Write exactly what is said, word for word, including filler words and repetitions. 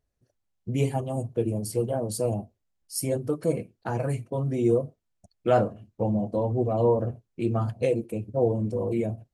diez años de experiencia ya, o sea, siento que ha respondido, claro, como todo jugador, y más él que es joven todavía